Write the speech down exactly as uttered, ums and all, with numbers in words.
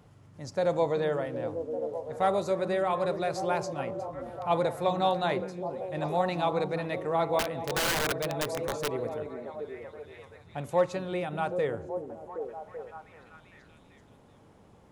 instead of over there right now. If I was over there, I would have left last night. I would have flown all night. In the morning, I would have been in Nicaragua, and today I would have been in Mexico City with her. Unfortunately, I'm not there.